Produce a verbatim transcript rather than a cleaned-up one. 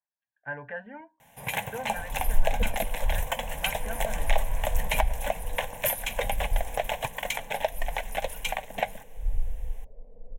À l'occasion, il donne la réplique à sa sœur, l'actrice Marcia Favela.